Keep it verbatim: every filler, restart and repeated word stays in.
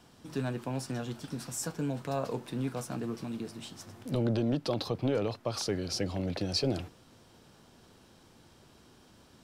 L'indépendance énergétique ne sera certainement pas obtenue grâce à un développement du gaz de schiste. Donc des mythes entretenus alors par ces, ces grandes multinationales.